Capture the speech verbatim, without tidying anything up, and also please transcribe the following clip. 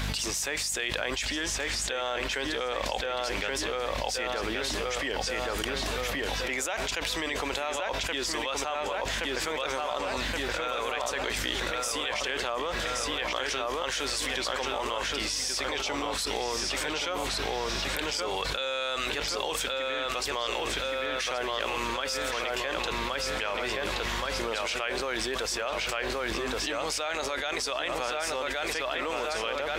diesen Safe State einspielen. Safe State da könnt ihr auch da diesen ganzen C Ws spielen. C Ws spielen. Wie gesagt, schreibt es mir in die Kommentare, ob ihr sowas haben wollt. Wir fangen einfach mal an, oder ich zeige euch, wie ich eine Scene erstellt habe. Im Anschluss des Videos kommen auch noch die Signature Moves und die Finisher. So, ähm, ich habe das Outfit gewählt, was man wahrscheinlich am meisten von ihr kennt. Am meisten, ja, wie man das beschreiben soll, ihr seht das ja. Beschreiben soll, ihr seht das ja. Ich muss sagen, das war gar nicht so einfach. Das war gar nicht so einfach und so weiter.